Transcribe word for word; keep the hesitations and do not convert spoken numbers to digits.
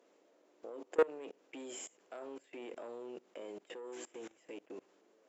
Walter Makepeace, Ang Swee Aun and Choor Singh Sidhu.